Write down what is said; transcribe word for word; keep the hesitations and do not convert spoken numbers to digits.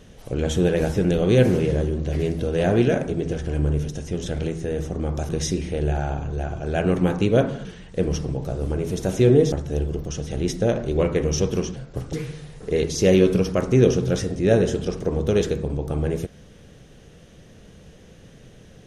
la subdelegación de gobierno y el Ayuntamiento de Ávila, y mientras que la manifestación se realice de forma pacífica, exige la, la, la normativa, hemos convocado manifestaciones, parte del Grupo Socialista, igual que nosotros, porque eh, si hay otros partidos, otras entidades, otros promotores que convocan manifestaciones,